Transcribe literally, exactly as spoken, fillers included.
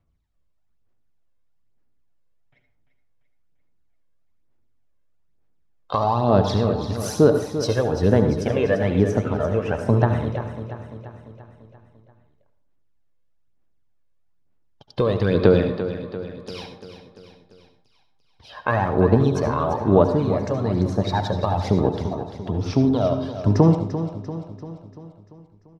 哦，只有一次。其实我觉得你经历的那一次可能就是风大一点。对对对对对对。哎呀，我跟你讲，我最严重的一次沙尘暴是我读读书的读中读中读中读中读中读中读中。